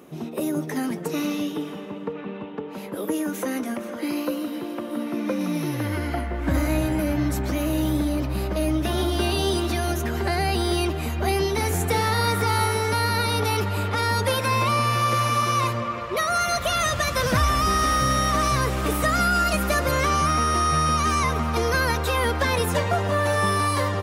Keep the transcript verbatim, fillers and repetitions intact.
It will come a day when we will find a way. Violins playing and the angels crying. When the stars align, then I'll be there. No one will care about the love, 'cause all is still below. And all I care about is you.